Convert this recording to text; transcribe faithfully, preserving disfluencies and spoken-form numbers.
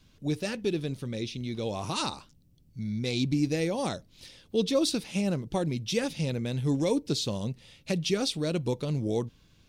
With that bit of information, you go, aha, maybe they are. Well, Joseph Hanneman, pardon me, Jeff Hanneman, who wrote the song, had just read a book on World